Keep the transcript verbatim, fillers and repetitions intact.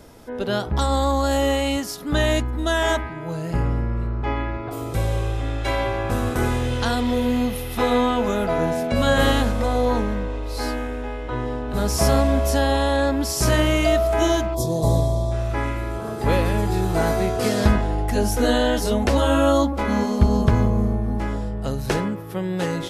but I always make my way. I move forward with my hopes, and I sometimes save the day. Where do I begin? 'Cause there's a whirlpool of information.